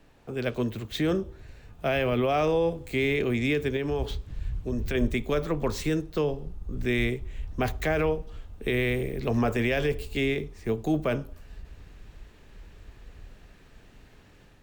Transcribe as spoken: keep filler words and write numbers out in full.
de la construcción ha evaluado que hoy día tenemos un treinta y cuatro por ciento de más caro eh, los materiales que se ocupan